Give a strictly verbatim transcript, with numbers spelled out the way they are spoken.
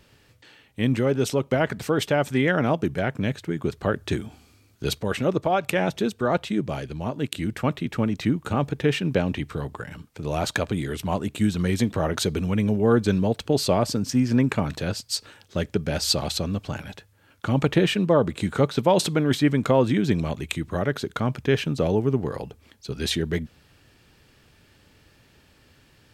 Enjoyed this look back at the first half of the year, and I'll be back next week with part two. This portion of the podcast is brought to you by the Motley Q twenty twenty-two Competition Bounty Program. For the last couple of years, Motley Q's amazing products have been winning awards in multiple sauce and seasoning contests, like the best sauce on the planet. Competition barbecue cooks have also been receiving calls using Motley Q products at competitions all over the world. So this year, big